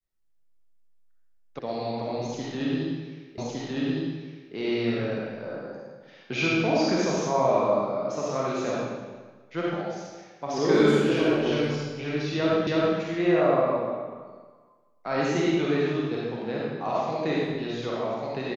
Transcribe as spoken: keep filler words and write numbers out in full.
dans, dans mon style de vie, style de vie. Et euh, je pense que ça sera, ça sera le cerveau. Je pense. Parce Ouais, ouais, je que suis je, d'accord, je, ouais. me je me suis habitué à, à essayer de résoudre des problèmes, à affronter, bien sûr, à affronter